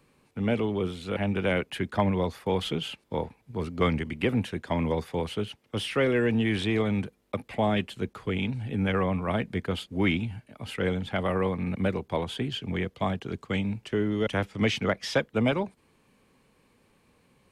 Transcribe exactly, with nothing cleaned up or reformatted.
The medal was handed out to Commonwealth forces, or was going to be given to Commonwealth forces. Australia and New Zealand applied to the Queen in their own right, because we, Australians, have our own medal policies, and we applied to the Queen to, uh, to have permission to accept the medal.